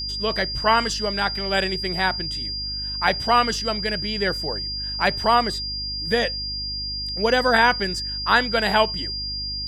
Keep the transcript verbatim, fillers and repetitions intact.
Look, I promise you I'm not going to let anything happen to you. I promise you I'm going to be there for you. I promise that whatever happens, I'm going to help you.